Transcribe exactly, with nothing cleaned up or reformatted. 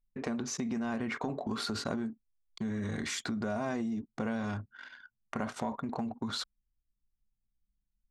Pretendo seguir na área de concurso, sabe? É, estudar e para para foco em concurso.